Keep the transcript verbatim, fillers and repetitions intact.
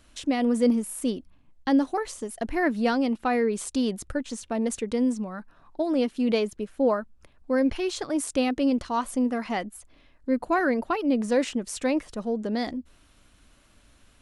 The man was in his seat, and the horses, a pair of young and fiery steeds purchased by Mister Dinsmore only a few days before, were impatiently stamping and tossing their heads, requiring quite an exertion of strength to hold them in.